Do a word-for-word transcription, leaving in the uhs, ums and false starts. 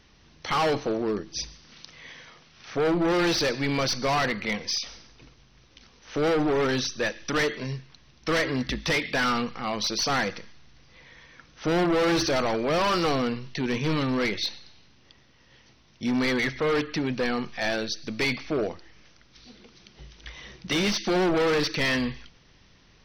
Powerful words. Four words that we must guard against. Four words that threaten, threaten to take down our society. Four words that are well known to the human race. You may refer to them as the Big Four. These four words can